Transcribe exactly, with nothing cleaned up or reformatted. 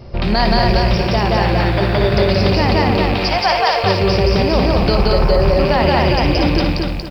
Máquina mexicana, el producto mexicano, lleva dos, dos, dos, dos,